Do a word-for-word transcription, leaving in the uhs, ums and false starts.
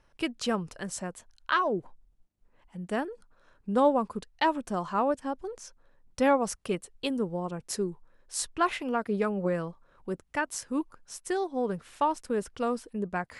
Kit jumped and said, "Ow!" And then, no one could ever tell how it happened, there was Kit in the water too, splashing like a young whale, with Kat's hook still holding fast to his clothes in the back.